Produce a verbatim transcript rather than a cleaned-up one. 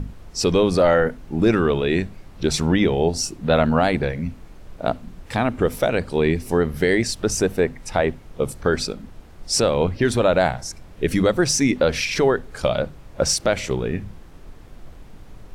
So those are literally just reels that I'm writing uh, kind of prophetically for a very specific type of person. So here's what I'd ask. If you ever see a shortcut, especially,